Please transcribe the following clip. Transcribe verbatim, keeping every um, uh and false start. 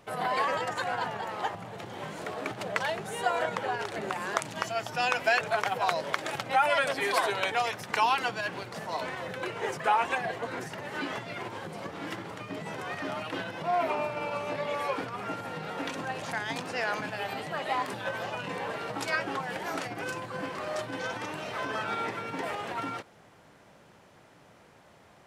I'm sorry for that. So it's Donna Edwin's fault. Donovan's used to it. No, it's Donna Edwin's fault. It's Donna Edwin's. Trying to. I'm gonna. It's my back. Yeah, more.